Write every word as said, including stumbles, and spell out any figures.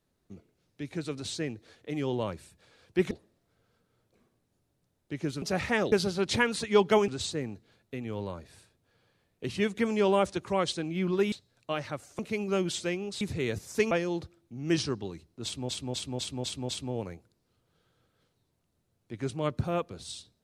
because of the sin in your life. Because, because of to hell. Because there's a chance that you're going to sin in your life. If you've given your life to Christ and you leave, I have thinking those things here, think failed miserably this small, small, small, small, small morning. Because my purpose